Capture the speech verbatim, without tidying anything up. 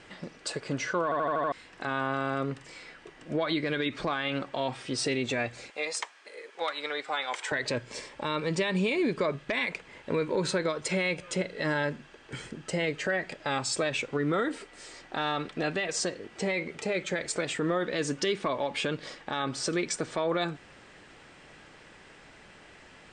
to control um, what you're going to be playing off your C D J. Yes, what you're going to be playing off Traktor. Um, and down here we've got back, and we've also got tag, ta uh, tag track uh, slash remove. Um, now that's tag tag track slash remove as a default option. Um, selects the folder.